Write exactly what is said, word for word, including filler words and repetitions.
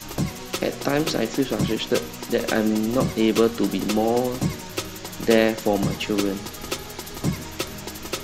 At times I feel frustrated that I'm not able to be more there for my children.